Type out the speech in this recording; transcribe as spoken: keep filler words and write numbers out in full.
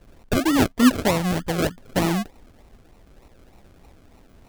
What do you think so, my beloved friend?